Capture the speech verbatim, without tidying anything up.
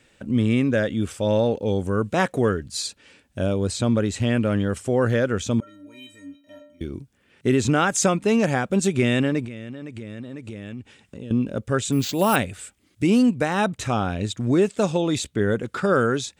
mean that you fall over backwards uh, with somebody's hand on your forehead or somebody waving at you. It is not something that happens again and again and again and again in a person's life. Being baptized with the Holy Spirit occurs